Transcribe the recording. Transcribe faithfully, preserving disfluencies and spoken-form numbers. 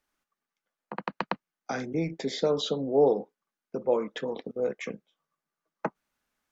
"I need to sell some wool," the boy told the merchant.